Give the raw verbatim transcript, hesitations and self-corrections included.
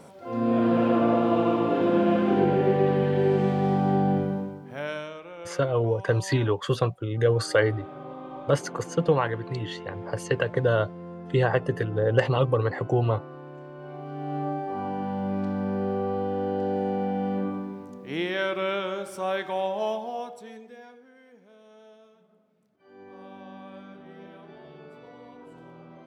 وتمثيل وخصوصا في الجو الصعيدي، بس قصته ما عجبتنيش، يعني حسيتها كده فيها حتة اللي احنا أكبر من حكومة.